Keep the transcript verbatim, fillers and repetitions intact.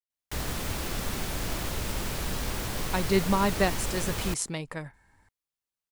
I did my best as a peacemaker.